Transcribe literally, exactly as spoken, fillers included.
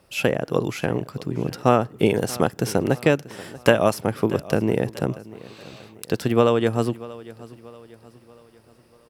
saját valóságunkat, úgymond. Ha én ezt megteszem neked, te azt meg fogod tenni, értem. Tehát, hogy valahogy a hazug...